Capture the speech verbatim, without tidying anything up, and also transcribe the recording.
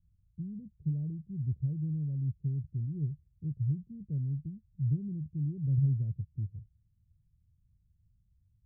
पीड़ित खिलाड़ी की दिखाई देने वाली चोट के लिए एक हल्की पेनल्टी दो मिनट के लिए बढ़ाई जा सकती है।